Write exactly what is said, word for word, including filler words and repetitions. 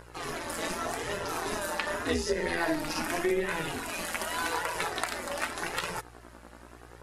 Insieme a Abiriani.